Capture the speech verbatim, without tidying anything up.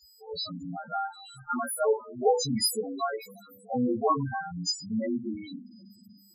or something like that. And I felt, what he's doing, like, on the one hand, maybe